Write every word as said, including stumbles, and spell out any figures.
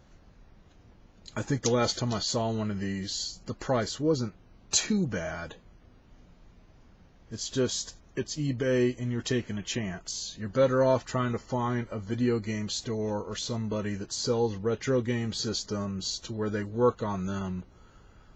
I think the last time I saw one of these, the price wasn't too bad. It's just, it's eBay and you're taking a chance. You're better off trying to find a video game store or somebody that sells retro game systems to where they work on them